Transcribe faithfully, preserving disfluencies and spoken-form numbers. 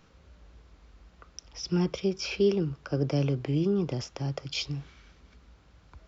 смотреть фильм когда любви недостаточно